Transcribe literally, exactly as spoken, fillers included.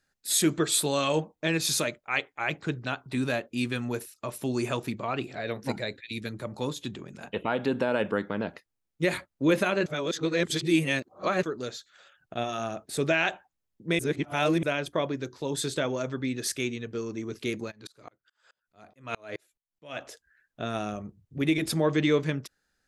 super slow. And it's just like, I, I could not do that even with a fully healthy body. I don't think yeah. I could even come close to doing that. If I did that, I'd break my neck. Yeah. Without it, let's go to M C D and oh, effortless. Uh, so that makes that is probably the closest I will ever be to skating ability with Gabe Landeskog uh, in my life. But um, we did get some more video of him